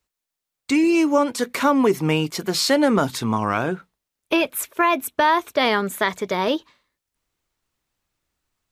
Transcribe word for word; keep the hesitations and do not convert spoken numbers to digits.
Do you want to come with me to the cinema tomorrow? It's Fred's birthday on Saturday.